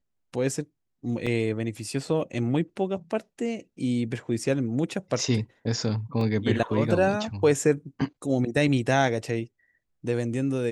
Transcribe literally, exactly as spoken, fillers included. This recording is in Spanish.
puede ser mm, eh, beneficioso en muy pocas partes y perjudicial en muchas partes. Sí, eso como que Y la perjudica mucho. otra puede ser como mitad y mitad, ¿cachai? Dependiendo